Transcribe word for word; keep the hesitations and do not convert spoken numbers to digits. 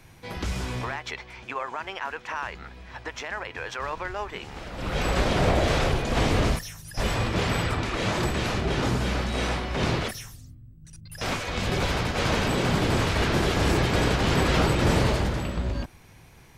Ratchet, you are running out of time. The generators are overloading.